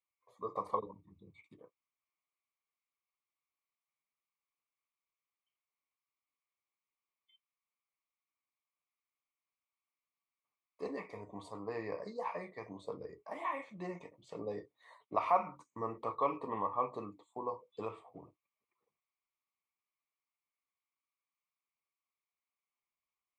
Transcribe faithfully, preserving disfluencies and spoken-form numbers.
فضلت أتفرّج على كرتون كتير أوي. الدنيا كانت مسلية، أي حاجة كانت مسلية، أي حاجة في الدنيا كانت مسلية، لحد ما انتقلت من مرحلة الطفولة إلى الفهولة.